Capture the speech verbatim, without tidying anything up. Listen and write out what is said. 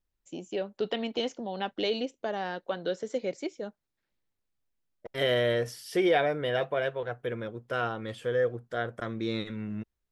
ejercicio. ¿Tú también tienes como una playlist para cuando haces ejercicio? Eh, sí, a ver, me da por épocas, pero me gusta, me suele gustar también